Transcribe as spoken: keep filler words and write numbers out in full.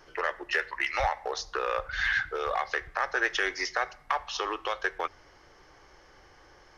structura bugetului nu a fost uh, afectată, deci au existat absolut toate condiții.